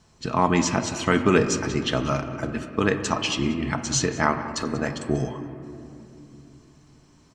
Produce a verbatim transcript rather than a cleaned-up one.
The armies had to throw bullets at each other, and if a bullet touched you, you had to sit down until the next war.